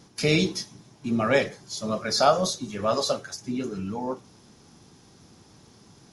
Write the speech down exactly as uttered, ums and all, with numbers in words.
Kate y Marek son apresados y llevados al castillo del Lord.